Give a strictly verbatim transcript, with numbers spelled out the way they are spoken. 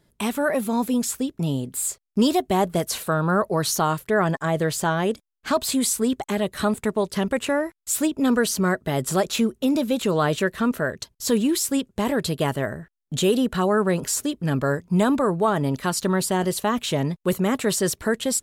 ever-evolving sleep needs. Need a bed that's firmer or softer on either side? Helps you sleep at a comfortable temperature? Sleep Number Smart Beds let you individualize your comfort, so you sleep better together. J D Power ranks Sleep Number number one in customer satisfaction with mattresses purchased